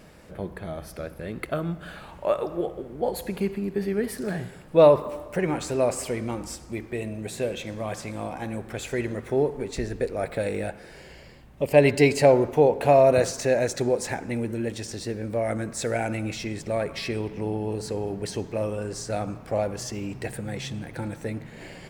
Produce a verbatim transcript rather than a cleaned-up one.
podcast, I think. Um, what's been keeping you busy recently? Well, pretty much the last three months we've been researching and writing our annual Press Freedom Report, which is a bit like a uh, a fairly detailed report card as to as to what's happening with the legislative environment surrounding issues like shield laws or whistleblowers, um, privacy, defamation, that kind of thing.